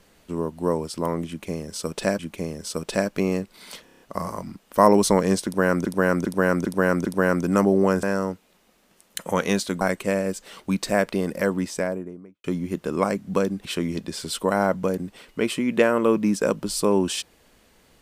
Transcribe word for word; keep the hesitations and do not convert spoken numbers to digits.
will grow as long as you can. So tap you can. So tap in. Um, follow us on Instagram, the gram, the gram, the gram, the gram, the number one sound on Instagram podcast. We tapped in every Saturday. Make sure you hit the like button. Make sure you hit the subscribe button. Make sure you download these episodes.